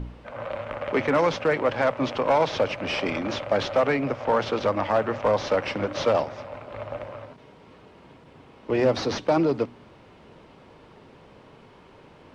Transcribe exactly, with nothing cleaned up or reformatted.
We can illustrate what happens to all such machines by studying the forces on the hydrofoil section itself. We have suspended the